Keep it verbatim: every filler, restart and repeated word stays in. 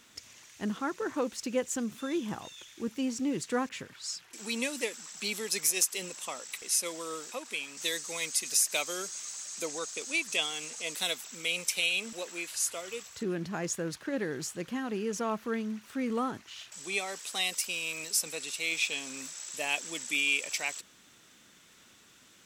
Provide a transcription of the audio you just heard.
And Harper hopes to get some free help with these new structures. We know that beavers exist in the park, so we're hoping they're going to discover the work that we've done and kind of maintain what we've started. To entice those critters, the county is offering free lunch. We are planting some vegetation that would be attractive.